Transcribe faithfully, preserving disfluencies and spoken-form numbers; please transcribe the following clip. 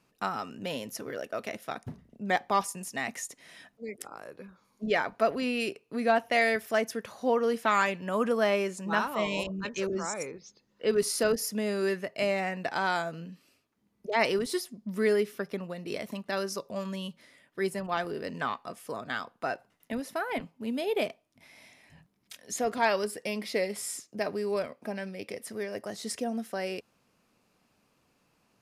um, Maine. So we were like, okay, fuck, Boston's next. Oh my God. Yeah, but we we got there. Flights were totally fine, no delays, wow, nothing. I'm it surprised. Was, it was so smooth, and um, yeah, it was just really freaking windy. I think that was the only reason why we would not have flown out, but it was fine. We made it. So Kyle was anxious that we weren't gonna make it, so we were like, let's just get on the flight.